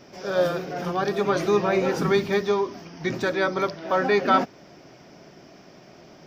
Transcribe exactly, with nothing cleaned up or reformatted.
हमारे जो मजदूर भाई हैं, श्रमिक हैं, जो दिनचर्या मतलब पर डे काम